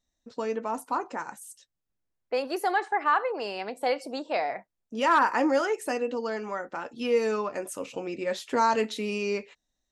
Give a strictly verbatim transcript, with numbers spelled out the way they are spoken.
Employee to Boss podcast. Thank you so much for having me. I'm excited to be here. Yeah, I'm really excited to learn more about you and social media strategy.